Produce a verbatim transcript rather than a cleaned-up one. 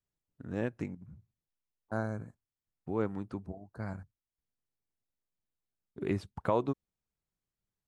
né? Tem, cara, pô, é muito bom, cara. Esse caldo